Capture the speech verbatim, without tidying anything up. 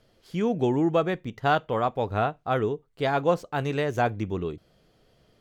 সিও গৰুৰ বাবে পিঠা তৰাপঘা আৰু কেয়াগছ আনিলে যাগ দিবলৈ